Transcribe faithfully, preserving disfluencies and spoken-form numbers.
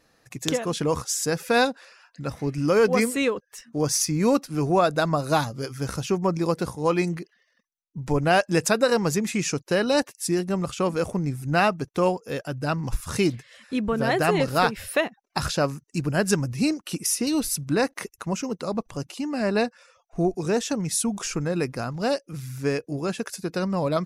כי צריך לזכור שלאורך ספר, אנחנו עוד לא יודעים... הוא הסיוט. הוא הסיוט, והוא האדם הרע, ו- וחשוב מאוד לראות איך רולינג בונה, לצד הרמזים שהיא שותלת, צריך גם לחשוב איך הוא נבנה בתור אה, אדם מפחיד. היא בונה את זה יפה. עכשיו, היא בונה את זה מדהים, כי סיריוס בלק, כמו שהוא מתואר בפרקים האלה, הוא רשע מסוג שונה לגמרי, והוא רשע קצת יותר מהעולם